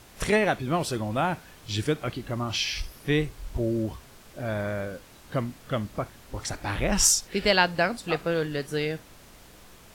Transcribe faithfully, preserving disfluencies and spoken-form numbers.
très rapidement au secondaire, j'ai fait, OK, comment je fais pour, euh, comme, comme, pas, pour que ça paraisse. T'étais là-dedans, tu voulais pas le dire